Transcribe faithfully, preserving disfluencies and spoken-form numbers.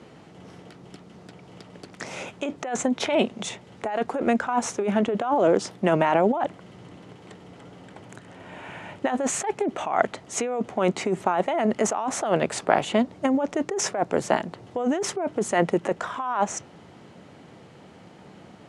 It doesn't change. That equipment costs three hundred dollars no matter what. Now the second part, zero point two five N, is also an expression, and what did this represent? Well, this represented the cost